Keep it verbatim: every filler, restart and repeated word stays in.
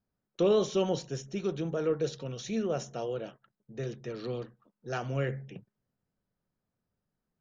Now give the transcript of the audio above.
Todos somos testigos de un valor desconocido hasta ahora, del terror, la muerte.